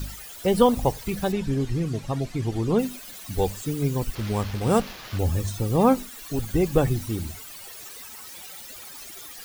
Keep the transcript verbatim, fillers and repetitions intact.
এজন শক্তিশালী বিৰোধীৰ মুখামুখি হ'বলৈ বক্সিং ৰিঙত সোমোৱাৰ সময়ত মহেশ্বৰৰ উদ্বেগ বাঢ়িছিল।